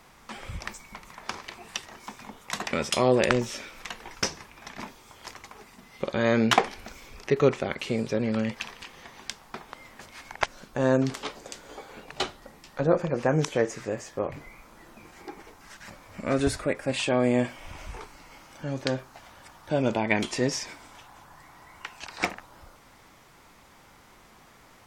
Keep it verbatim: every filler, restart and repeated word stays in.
That's all it is. But um, they're good vacuums anyway. Um, I don't think I've demonstrated this, but I'll just quickly show you how the Permabag empties.